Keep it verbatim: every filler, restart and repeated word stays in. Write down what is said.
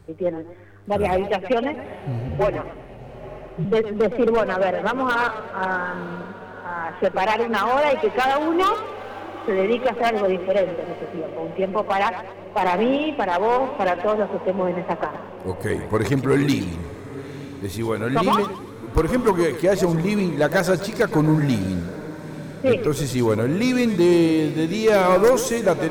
si tienen varias habitaciones, bueno, de, decir, bueno, a ver, vamos a, a, a separar una hora y que cada uno se dedique a hacer algo diferente en ese tiempo, un tiempo para, para mí, para vos, para todos los que estemos en esa casa. Ok, por ejemplo, el living. Decir, bueno, el living, por ejemplo, que, que haya un living, la casa chica con un living. Sí. Entonces, sí, bueno, el living de, de día doce la tenemos.